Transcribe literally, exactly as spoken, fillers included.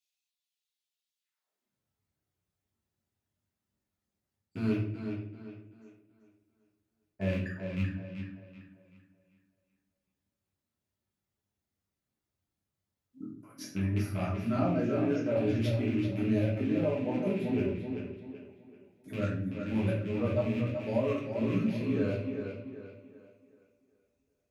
Sim, de fato. Não, mas é legal. A gente tem na minha época ele era um bom goleiro. Eu era muito moleque, eu jogava muita bola todo dia.